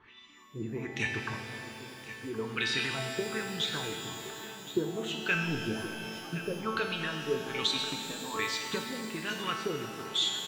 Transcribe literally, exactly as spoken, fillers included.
Y vete a tu cama. El hombre se levantó de un salto, cerró su camilla y cayó caminando entre los espectadores que habían quedado atónitos.